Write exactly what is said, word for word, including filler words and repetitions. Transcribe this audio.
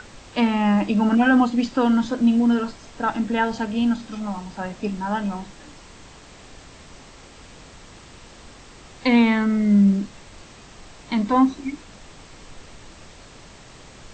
Eh, y como no lo hemos visto nos, ninguno de los empleados aquí, nosotros no vamos a decir nada ni vamos. Eh, entonces...